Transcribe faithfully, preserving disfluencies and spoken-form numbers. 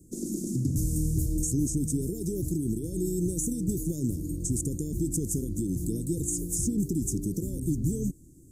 Слушайте Радио Крым Реалии на средних волнах. Частота пятьсот сорок девять килогерц в семь тридцать утра и днем